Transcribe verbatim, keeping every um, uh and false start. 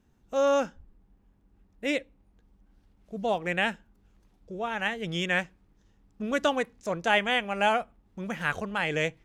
เออนี่กูบอกเลยนะกูว่านะอย่างนี้นะมึงไม่ต้องไปสนใจแม่งมันแล้วมึงไปหาคนใหม่เลย